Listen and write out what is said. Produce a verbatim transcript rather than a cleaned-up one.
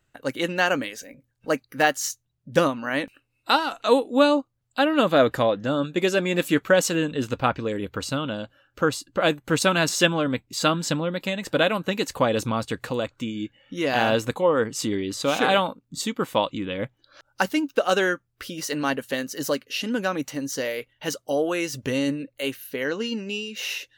Like, isn't that amazing? Like, that's dumb, right? Uh, oh, well, I don't know if I would call it dumb, because, I mean, if your precedent is the popularity of Persona, Pers- Persona has similar me- some similar mechanics, but I don't think it's quite as monster collect-y yeah. as the core series, so sure. I, I don't super fault you there. I think the other piece in my defense is, like, Shin Megami Tensei has always been a fairly niche